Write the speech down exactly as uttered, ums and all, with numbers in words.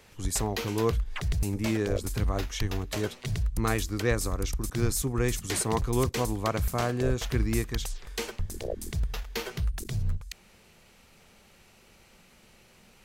Exposição ao calor em dias de trabalho que chegam a ter mais de dez horas, porque a sobreexposição ao calor pode levar a falhas cardíacas.